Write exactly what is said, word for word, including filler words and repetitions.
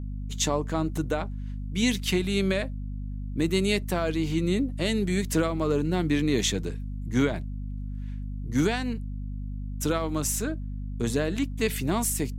çalkantıda bir kelime medeniyet tarihinin en büyük travmalarından birini yaşadı. Güven. Güven travması özellikle finans sektörü